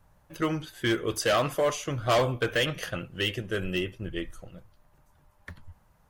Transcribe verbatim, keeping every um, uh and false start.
Zentrum für Ozeanforschung haben Bedenken wegen den Nebenwirkungen.